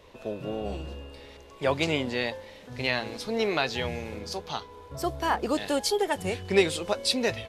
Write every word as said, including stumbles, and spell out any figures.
보고 음. 여기는 이제 그냥 손님 맞이용 소파. 소파? 이것도 네. 침대가 돼? 근데 이거 소파 침대 돼요.